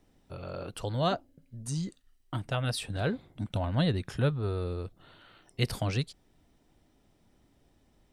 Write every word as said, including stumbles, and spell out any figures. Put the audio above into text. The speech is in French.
euh, tournoi dit international. Donc normalement, il y a des clubs euh, étrangers qui